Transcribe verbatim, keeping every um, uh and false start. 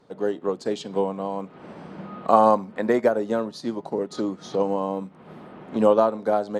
A great rotation going on. Um, and they got a young receiver core, too. So, um, you know, a lot of them guys make